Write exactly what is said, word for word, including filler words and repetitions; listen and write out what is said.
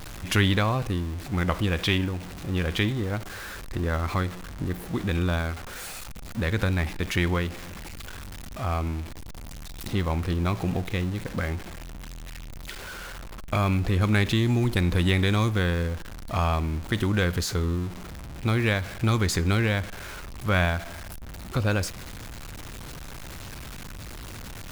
tree đó thì mình đọc như là tree luôn, như là trí vậy đó. Thì uh, thôi quyết định là để cái tên này, The Treeway. um, Hy vọng thì nó cũng ok với các bạn. um, Thì hôm nay Trí muốn dành thời gian để nói về um, cái chủ đề về sự nói ra, nói về sự nói ra. Và có thể là